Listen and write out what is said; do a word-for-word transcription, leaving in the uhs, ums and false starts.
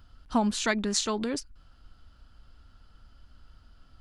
Holmes shrugged his shoulders.